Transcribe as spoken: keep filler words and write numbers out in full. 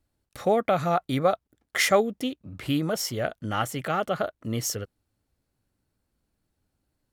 स्फोटः इव क्षौति भीमस्य नासिकातः निःसृतम्।